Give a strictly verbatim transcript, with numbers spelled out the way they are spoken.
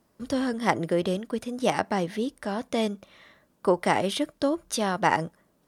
Chúng tôi hân hạnh gửi đến quý thính giả bài viết có tên Củ cải rất tốt cho bạn